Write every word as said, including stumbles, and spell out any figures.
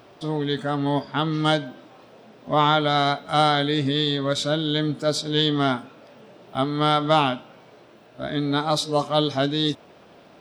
رسولك محمد وعلى آله وسلم تسليما. أما بعد، فإن أصدق الحديث